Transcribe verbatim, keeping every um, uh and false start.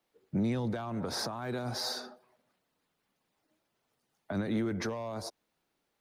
kneel down beside us, and that you would draw us